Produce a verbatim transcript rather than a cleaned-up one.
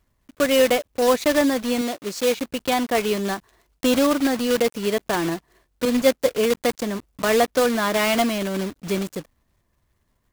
പുഴയുടെ പോഷക നദിയെന്ന് വിശേഷിപ്പിക്കാൻ കഴിയുന്ന തിരൂർ നദിയുടെ തീരത്താണ് തുഞ്ചത്ത് എഴുത്തച്ഛനും വള്ളത്തോൾ നാരായണ മേനോനും ജനിച്ചത്.